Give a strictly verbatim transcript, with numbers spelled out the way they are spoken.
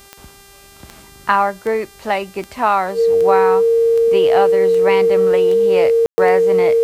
Our group played guitars while the others randomly hit resonant